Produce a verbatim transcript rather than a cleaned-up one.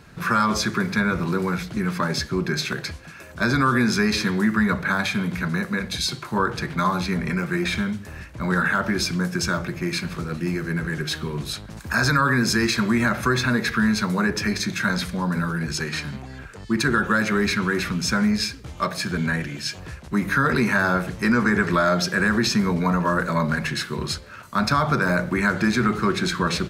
Proud superintendent of the Linwood Unified School District. As an organization, we bring a passion and commitment to support technology and innovation, and we are happy to submit this application for the League of Innovative Schools. As an organization, we have firsthand experience on what it takes to transform an organization. We took our graduation rates from the seventies up to the nineties. We currently have innovative labs at every single one of our elementary schools. On top of that, we have digital coaches who are